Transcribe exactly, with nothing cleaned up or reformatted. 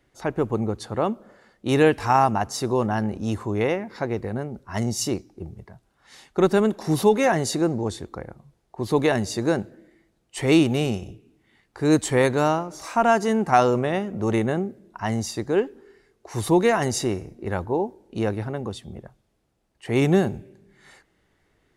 살펴본 것처럼 일을 다 마치고 난 이후에 하게 되는 안식입니다. 그렇다면 구속의 안식은 무엇일까요? 구속의 안식은 죄인이 그 죄가 사라진 다음에 누리는 안식을 구속의 안식이라고 이야기하는 것입니다. 죄인은